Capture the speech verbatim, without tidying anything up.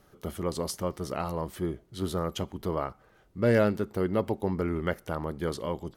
Tette föl az asztalt az államfő, Zuzana Csaputová. Bejelentette, hogy napokon belül megtámadja az alkotmányt.